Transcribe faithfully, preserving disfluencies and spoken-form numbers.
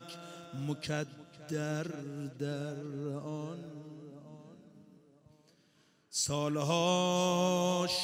مکدر در آن سالها